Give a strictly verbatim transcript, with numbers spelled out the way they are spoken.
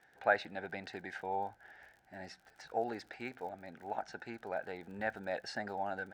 a place you've never been to before. And it's, it's all these people, I mean, lots of people out there, you've never met a single one of them.